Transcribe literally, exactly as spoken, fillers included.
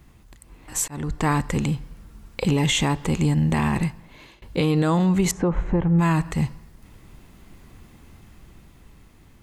Salutateli e lasciateli andare e non vi soffermate